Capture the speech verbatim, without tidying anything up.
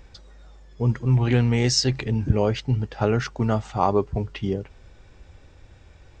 Und unregelmäßig in leuchtend metallisch grüner Farbe punktiert.